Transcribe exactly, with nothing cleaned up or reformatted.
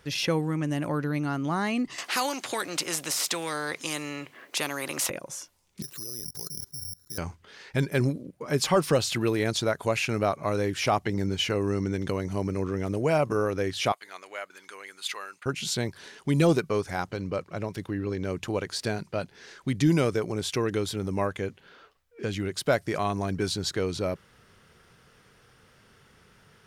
the showroom and then ordering online. How important is the store in generating sales? It's really important. Yeah. And and it's hard for us to really answer that question about are they shopping in the showroom and then going home and ordering on the web, or are they shopping on the web and then going in the store and purchasing? We know that both happen, but I don't think we really know to what extent. But we do know that when a store goes into the market, as you would expect, the online business goes up.